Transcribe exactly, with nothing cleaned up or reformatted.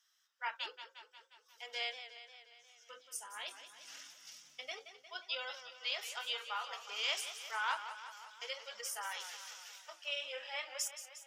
wrapping, and then put inside, and then put your nails on your palm like this, wrap, and then put the side. Okay, your hand was